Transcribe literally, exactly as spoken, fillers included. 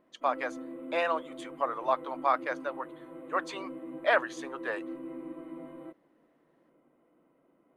podcast and on YouTube, part of the Locked On Podcast Network. Your team every single day.